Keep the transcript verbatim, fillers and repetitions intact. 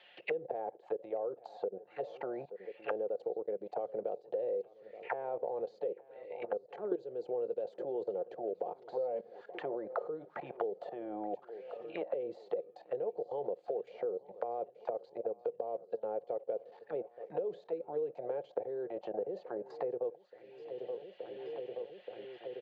impact that the arts and history, I know that's what we're going to be talking about today, have on a state. You know, tourism is one of the best tools in our toolbox right. to recruit people to a state. And Oklahoma, for sure. Bob talks, you know, but Bob and I have talked about, I mean, no state really can match the heritage and the history of the state of Oklahoma.